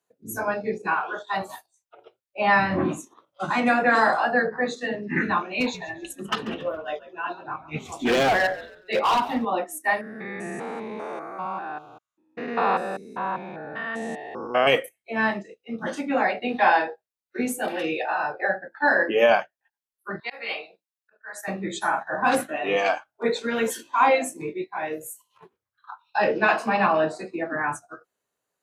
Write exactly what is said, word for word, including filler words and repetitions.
someone who's not repentant. And I know there are other Christian denominations, specifically or like non-denominational, yeah. where they often will extend. Right. And in particular, I think uh, recently uh, Erica Kirk yeah. forgiving the person who shot her husband, yeah. which really surprised me because, uh, not to my knowledge, did he ever ask for